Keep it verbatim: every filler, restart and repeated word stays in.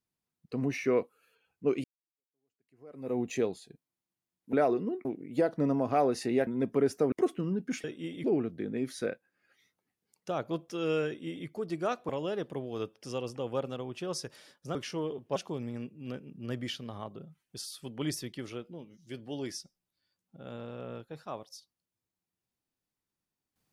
Тому що, ну, Вернера у Челсі. Мовляли, ну, як не намагалися, як не переставляли, просто ну, не пішли і, і у людини, і все. Так, от е, і, і Коді Гакпо паралелі проводить, ти зараз дав Вернера у Челсі. Знаю, якщо Пашко він мені найбільше нагадує, із футболістів, які вже ну, відбулися. Е, Кай Хаверц.